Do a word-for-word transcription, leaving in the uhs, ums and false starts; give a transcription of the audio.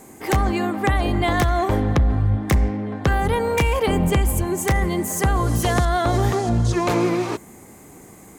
Call you right now, but I need a distance and it's so dumb.